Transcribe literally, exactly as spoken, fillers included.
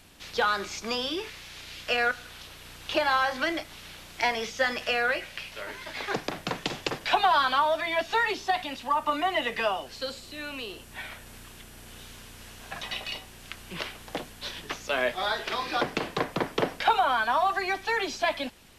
John Snee, Eric, Ken Osmond, and his son Eric. Sorry. Come on, Oliver, your thirty seconds were up a minute ago. So sue me. Sorry. All right, no time. Come on, Oliver, your thirty seconds.